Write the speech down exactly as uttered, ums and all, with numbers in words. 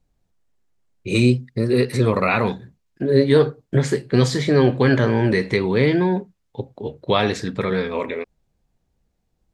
Y es, es lo raro. Eh, Yo no sé, no sé si no encuentran un D T bueno o, o cuál es el problema. Porque